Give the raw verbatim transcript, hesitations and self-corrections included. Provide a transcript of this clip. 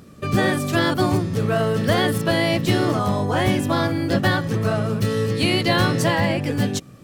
Let's travel the road less paved. You'll always wonder about the road you don't take and the